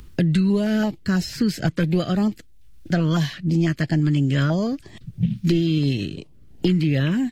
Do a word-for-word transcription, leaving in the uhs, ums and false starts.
dua kasus atau dua orang telah dinyatakan meninggal di India